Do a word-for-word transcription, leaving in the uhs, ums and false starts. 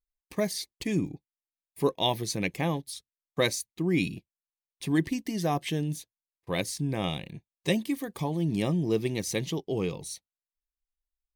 press two. For Office and Accounts, press three. To repeat these options, press nine. Thank you for calling Young Living Essential Oils.